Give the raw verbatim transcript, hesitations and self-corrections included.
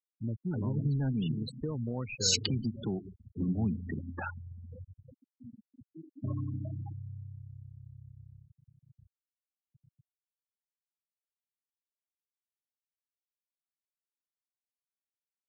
周りなにしきりと動いていた。